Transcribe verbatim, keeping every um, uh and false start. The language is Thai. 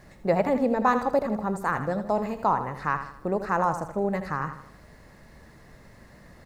เดี๋ยวให้ทางทีมแม่บ้านเข้าไปทำความสะอาดเบื้องต้นให้ก่อนนะคะคุณลูกค้ารอสักครู่นะคะ